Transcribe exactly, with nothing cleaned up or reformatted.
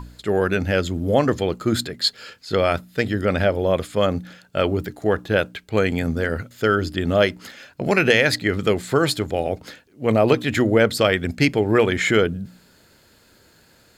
stored and has wonderful acoustics. So I think you're going to have a lot of fun uh, with the quartet playing in there Thursday night. I wanted to ask you, though, first of all, when I looked at your website, and people really should,